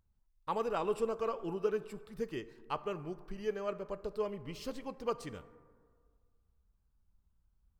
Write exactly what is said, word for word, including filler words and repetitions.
আমাদের আলোচনা করা অনুদানের চুক্তি থেকে আপনার মুখ ফিরিয়ে নেওয়ার ব্যাপারটা তো আমি বিশ্বাসই করতে পারছি না।